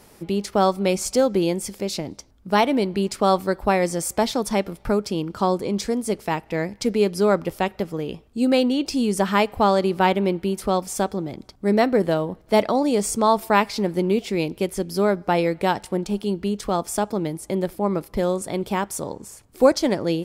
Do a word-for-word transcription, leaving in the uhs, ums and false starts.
B twelve may still be insufficient. Vitamin B twelve requires a special type of protein called intrinsic factor to be absorbed effectively. You may need to use a high-quality vitamin B twelve supplement. Remember, though, that only a small fraction of the nutrient gets absorbed by your gut when taking B twelve supplements in the form of pills and capsules. Fortunately,